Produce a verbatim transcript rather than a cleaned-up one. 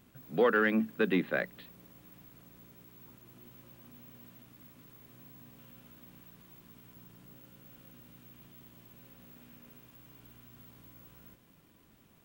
bordering the defect.